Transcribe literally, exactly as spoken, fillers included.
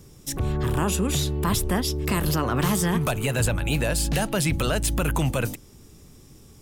Arrosos, pastes, carns a la brasa, variades amanides, tapes i plats per compartir.